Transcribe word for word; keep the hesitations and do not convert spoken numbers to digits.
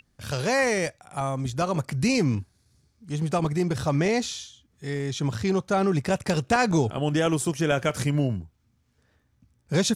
אחרי המשדר המקדים, יש משדר מקדים בחמש, שמכין אותנו לקראת קרטגו. המונדיאל הוא סוג של להקת חימום. רשת